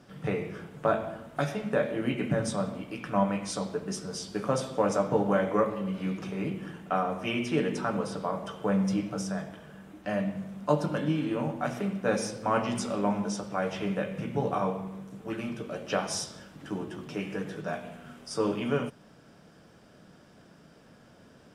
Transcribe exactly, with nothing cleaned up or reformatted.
pay. But I think that it really depends on the economics of the business. Because, for example, where I grew up in the U K, uh, V A T at the time was about twenty percent. And ultimately, you know, I think there's margins along the supply chain that people are willing to adjust to, to cater to that. So even